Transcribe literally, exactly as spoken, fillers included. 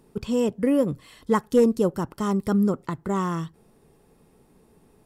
เทศเรื่องหลักเกณฑ์เกี่ยวกับการกำหนดอัตรา